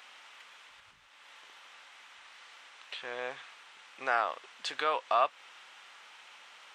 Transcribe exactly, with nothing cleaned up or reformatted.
Okay. Now, to go up,